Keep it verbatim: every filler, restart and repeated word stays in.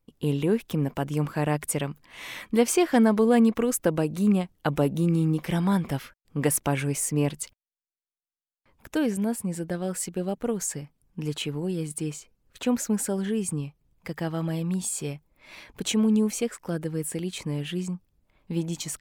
и легким на подъем характером. Для всех она была не просто богиня, а богиней некромантов, госпожой смерть. Кто из нас не задавал себе вопросы: для чего я здесь? В чем смысл жизни? Какова моя миссия? Почему не у всех складывается личная жизнь? Ведическая